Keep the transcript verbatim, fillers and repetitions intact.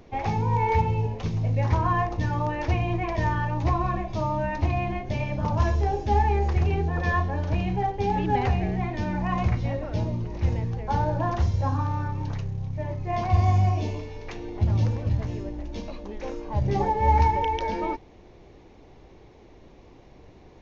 Hey, if your heart's nowhere in it, I don't want it for a minute, babe. Our hearts just bury season. I believe that there's a reason to write you a love song today. I know, we just had one.